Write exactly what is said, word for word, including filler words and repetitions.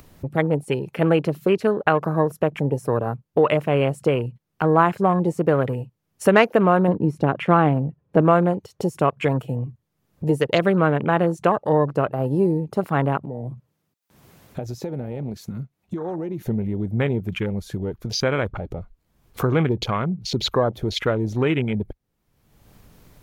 Pregnancy can lead to fetal alcohol spectrum disorder, or F A S D, a lifelong disability. So make the moment you start trying the moment to stop drinking. Visit every moment matters dot org dot a u to find out more. As a seven a m listener, you're already familiar with many of the journalists who work for the Saturday paper. For a limited time, subscribe to Australia's leading independent